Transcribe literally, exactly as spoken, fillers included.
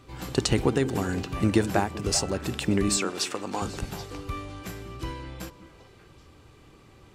to take what they've learned and give back to the selected community service for the month.